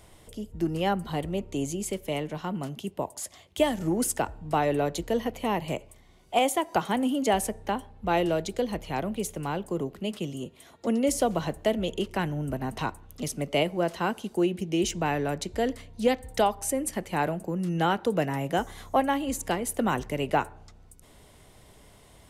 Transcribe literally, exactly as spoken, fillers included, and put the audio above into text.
कि दुनिया भर में तेजी से फैल रहा मंकी पॉक्स क्या रूस का बायोलॉजिकल हथियार है? ऐसा कहा नहीं जा सकता। बायोलॉजिकल हथियारों के इस्तेमाल को रोकने के लिए उन्नीस सौ बहत्तर में एक कानून बना था। इसमें तय हुआ था कि कोई भी देश बायोलॉजिकल या टॉक्सिन्स हथियारों को ना तो बनाएगा और ना ही इसका इस्तेमाल करेगा।